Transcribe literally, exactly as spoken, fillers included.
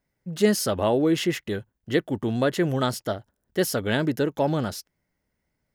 जें सभाव वैशिश्ट्य, जें कुटुंबाचें म्हूण आसता, तें सगळ्यांभितर कॉमन आसता.